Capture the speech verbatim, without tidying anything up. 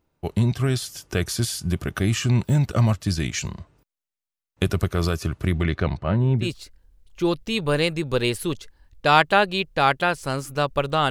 по interest, taxes, depreciation and amortization. Это показатель прибыли компании. चौत्ती ब'रें दी बरेसू च टाटा गी टाटा सन्स दा प्रधान